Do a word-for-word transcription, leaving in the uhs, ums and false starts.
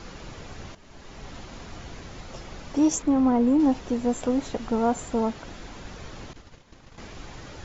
песня малиновки заслыша голосок